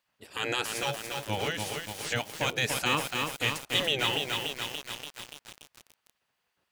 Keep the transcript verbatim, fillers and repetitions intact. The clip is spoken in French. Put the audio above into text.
Un assaut russe sur Odessa est imminent.